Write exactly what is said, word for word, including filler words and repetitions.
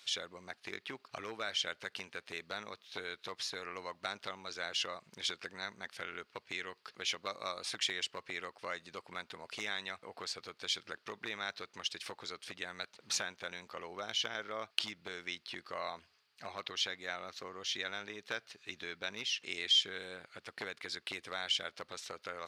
vásárban megtiltjuk. A lóvásár tekintetében ott többször a lovak bántalmazása, esetleg nem megfelelő papírok, vagy a, a szükséges papírok vagy dokumentumok hiánya okozhatott esetleg problémát. Ott most egy fokozott figyelmet szentelünk a lóvásárra, kibővítjük a a hatósági állatorvosi jelenlétet időben is, és hát a következő két vásár tapasztalata